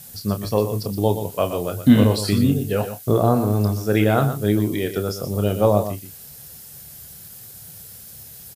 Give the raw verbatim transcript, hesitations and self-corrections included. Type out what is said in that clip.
som napísal dokonca blog o favele, mm. o Rosíni, ide o... Áno, áno, z Ria, v Riu je teda samozrejme veľa tých